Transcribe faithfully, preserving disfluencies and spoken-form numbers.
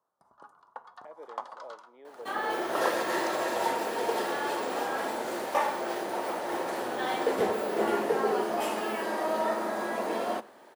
Evidence of new